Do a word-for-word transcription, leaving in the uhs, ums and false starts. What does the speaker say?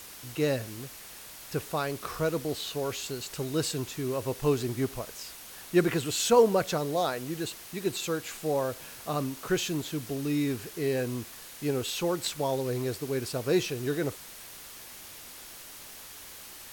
again, to find credible sources to listen to of opposing viewpoints. Yeah, because with so much online, you just you could search for um, Christians who believe in, you know, sword swallowing as the way to salvation. You're going to